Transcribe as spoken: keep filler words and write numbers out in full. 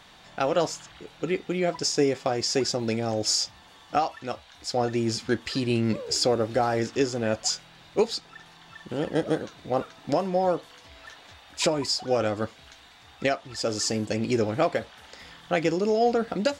Uh, what else? What do, you, what do you have to say if I say something else? Oh, no. It's one of these repeating sort of guys, isn't it? Oops. One, one more choice, whatever. Yep, he says the same thing either way. Okay. When I get a little older, I'm def